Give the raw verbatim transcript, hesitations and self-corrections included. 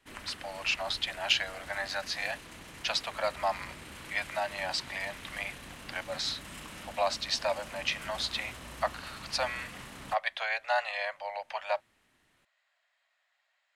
spoločnosti našej organizácie. Častokrát mám jednania s klientmi, treba v oblasti stavebnej činnosti. Ak chcem, aby to jednanie bolo podľa